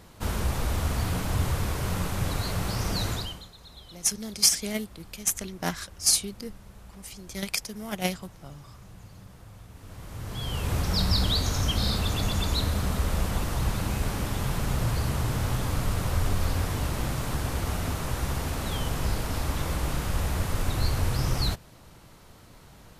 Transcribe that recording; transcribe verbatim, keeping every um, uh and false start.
La zone industrielle de Kestelbach Sud confine directement à l'aéroport.